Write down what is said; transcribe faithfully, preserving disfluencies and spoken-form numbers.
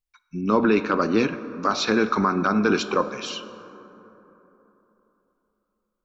Noble i cavaller, va ser el comandant de les tropes.